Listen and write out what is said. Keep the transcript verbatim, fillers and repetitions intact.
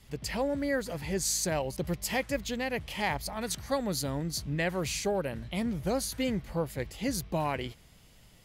The telomeres of his cells, the protective genetic caps on its chromosomes, never shorten, and thus being perfect, his body